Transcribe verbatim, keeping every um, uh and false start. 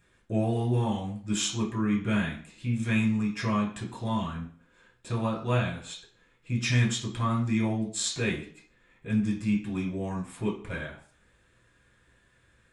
All along the slippery bank he vainly tried to climb, till at last he chanced upon the old stake and the deeply worn footpath.